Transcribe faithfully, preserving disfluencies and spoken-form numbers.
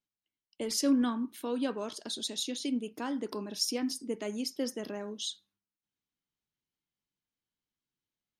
El seu nom fou llavors Associació Sindical de Comerciants Detallistes de Reus.